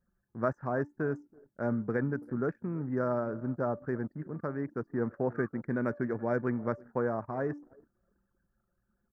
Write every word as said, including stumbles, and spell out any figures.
Was heißt es, ähm, Brände zu löschen? Wir sind da präventiv unterwegs, dass wir im Vorfeld den Kindern natürlich auch beibringen, was Feuer heißt.